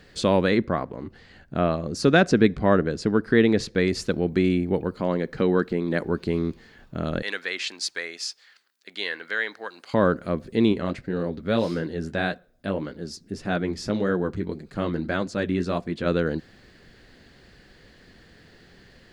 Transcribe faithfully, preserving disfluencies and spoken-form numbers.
solve a problem. Uh, so that's a big part of it. So we're creating a space that will be what we're calling a co-working, networking, uh, innovation space. Again, a very important part of any entrepreneurial development is that element, is is having somewhere where people can come and bounce ideas off each other and